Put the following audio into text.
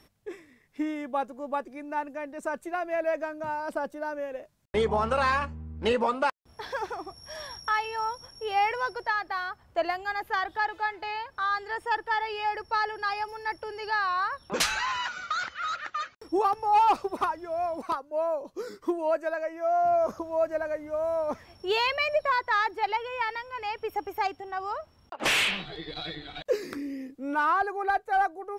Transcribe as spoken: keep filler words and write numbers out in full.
ఈ బతుకు బతికిన దానికంటే సచ్చినా మేలే గంగా, సచ్చినా మేలే. నీ బొందరా నీ బొంద. అయ్యో ఏడువకు తాత, తెలంగాణ సర్కారు కంటే ఆంధ్ర సర్కారు ఏడు పాలు నయం ఉన్నట్టుందిగా. అమ్మో అయ్యో అమ్మో ఓ జలగయ్యో ఓ జలగయ్యో. ఏమైంది తాత జలగయ్య అనగానే పిస పిస అవుతున్నావు? నాలుగు లక్షల కుటుంబ